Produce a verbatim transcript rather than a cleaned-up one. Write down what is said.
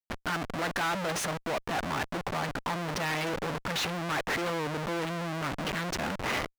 um, regardless of what that might look like on the day, or the pressure you might feel, or the bullying you might encounter.